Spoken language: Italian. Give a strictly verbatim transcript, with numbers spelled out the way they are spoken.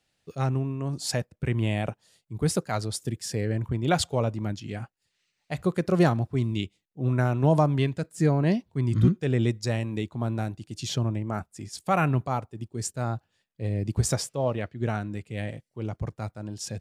hanno un set Premiere, in questo caso Strixhaven, quindi la scuola di magia. Ecco che troviamo quindi una nuova ambientazione, quindi mm-hmm. tutte le leggende, i comandanti che ci sono nei mazzi faranno parte di questa, eh, di questa storia più grande che è quella portata nel set